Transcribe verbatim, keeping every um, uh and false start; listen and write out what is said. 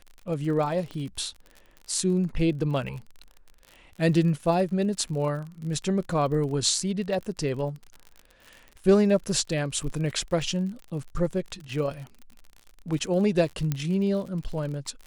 of Uriah Heeps soon paid the money, and in five minutes more Mister Micawber was seated at the table, filling up the stamps with an expression of perfect joy, which only that congenial employment